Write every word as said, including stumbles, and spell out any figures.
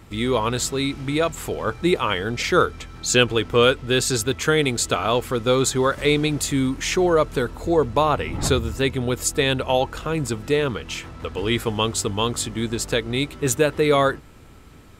you honestly be up for the iron shirt. Simply put, this is the training style for those who are aiming to shore up their core body so that they can withstand all kinds of damage. The belief amongst the monks who do this technique is that they are